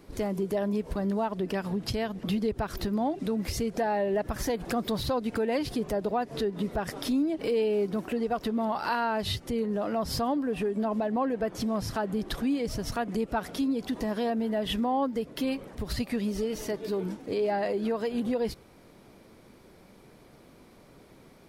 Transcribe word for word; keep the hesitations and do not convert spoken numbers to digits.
C'est un des derniers points noirs de gare routière du département. Donc c'est à la parcelle quand on sort du collège qui est à droite du parking. Et donc le département a acheté l'ensemble. Je, normalement le bâtiment sera détruit et ce sera des parkings et tout un réaménagement des quais pour sécuriser cette zone. Et euh, il y aurait, il y aurait